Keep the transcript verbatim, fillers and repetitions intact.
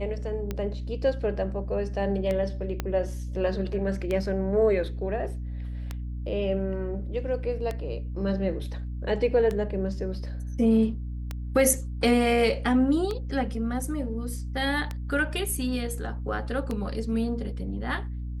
Ya no están tan chiquitos, pero tampoco están ya en las películas, las últimas que ya son muy oscuras. Em, yo creo que es la que más me gusta. ¿A ti cuál es la que más te gusta? Sí. Pues eh, a mí la que más me gusta, creo que sí es la cuatro, como es muy entretenida.